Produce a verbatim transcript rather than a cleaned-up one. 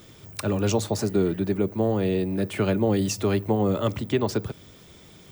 Alors l'Agence française de, de développement est naturellement et historiquement euh, impliquée dans cette